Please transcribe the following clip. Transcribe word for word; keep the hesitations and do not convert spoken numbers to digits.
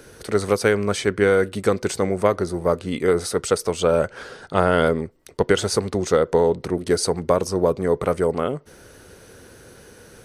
które zwracają na siebie gigantyczną uwagę z uwagi przez to, że um, po pierwsze są duże, po drugie są bardzo ładnie oprawione.